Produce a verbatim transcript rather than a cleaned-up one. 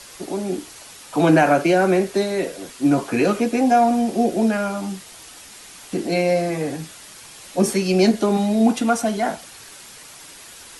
un- como narrativamente, no creo que tenga un, un- una, eh, un seguimiento mucho más allá.